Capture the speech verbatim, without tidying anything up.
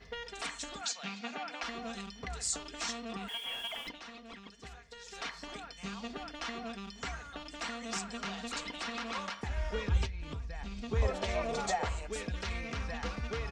Looks like I don't know what the solution would be yet. But the fact is that right now, there is no last. Wait a minute with that. Wait a minute with that. Wait a minute with that.